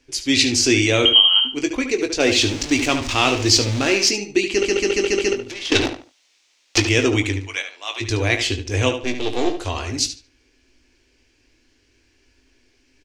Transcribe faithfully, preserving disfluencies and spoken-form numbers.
Vision C E O, with a quick invitation to become part of this amazing beacon vision. Together we can put our love into action to help people of all kinds